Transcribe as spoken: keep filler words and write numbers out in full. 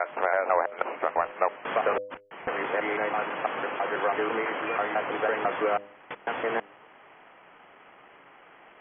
Roger, Roger, Roger,